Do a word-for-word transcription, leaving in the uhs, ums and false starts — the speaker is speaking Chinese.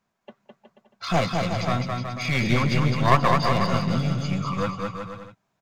太田川是流经广岛县的运行河。